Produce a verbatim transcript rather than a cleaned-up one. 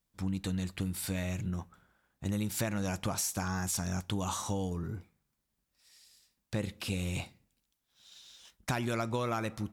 punito nel tuo inferno e nell'inferno della tua stanza, nella tua hall. Perché? Taglio la gola alle puttane